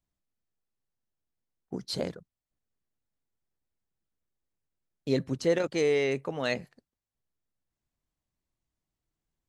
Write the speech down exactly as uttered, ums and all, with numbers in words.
Puchero. ¿Y el puchero qué, cómo es?